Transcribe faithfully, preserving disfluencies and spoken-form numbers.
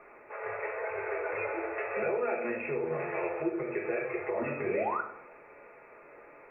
Да ладно, чё, пусть по-китайски вполне прилично.